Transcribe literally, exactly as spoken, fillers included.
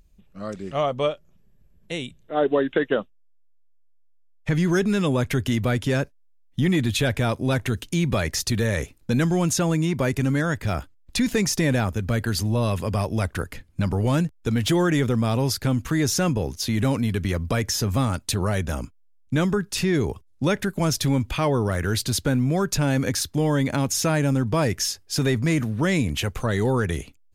All right, D. All right, but eight. All right, well, you take care. Have you ridden an electric e-bike yet? You need to check out Lectric E-Bikes today, the number one selling e-bike in America. Two things stand out that bikers love about Lectric. Number one, the majority of their models come pre-assembled, so you don't need to be a bike savant to ride them. Number two, Lectric wants to empower riders to spend more time exploring outside on their bikes, so they've made range a priority.